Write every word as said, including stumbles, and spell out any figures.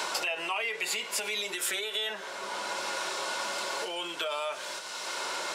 Der neue Besitzer will in die Ferien und äh,